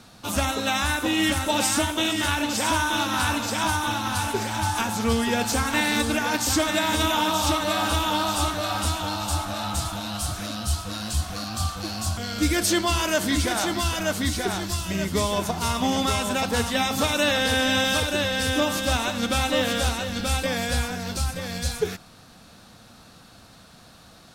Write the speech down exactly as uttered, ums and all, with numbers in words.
زلبی باسم مرکب از روی تنت رد شدن رد شدن دیگه چی معرفی کرد چی معرفی کرد میگفت عموم حضرت جعفره گفتن بله